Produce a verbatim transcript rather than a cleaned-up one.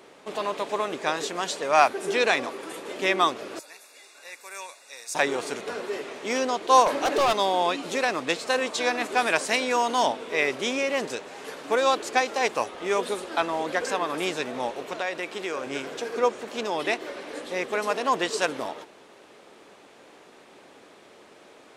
マウントのところに関しましては従来の K マウントですね、これを採用するというのと、あとあの従来のデジタル一眼レフカメラ専用の ディーエー レンズ、これを使いたいというあのお客様のニーズにもお応えできるように、一応クロップ機能でこれまでのデジタルの